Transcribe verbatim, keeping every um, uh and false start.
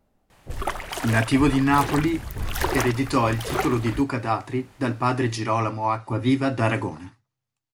Nativo di Napoli, ereditò il titolo di duca d'Atri dal padre Girolamo Acquaviva d'Aragona.